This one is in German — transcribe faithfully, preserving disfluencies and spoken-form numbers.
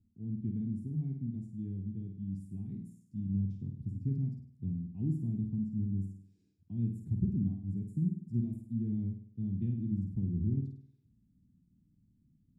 Und wir werden es so halten, dass wir wieder die Slides, die Merge dort präsentiert hat, oder eine Auswahl davon zumindest, als Kapitelmarken setzen, sodass ihr, äh, während ihr diese Folge hört,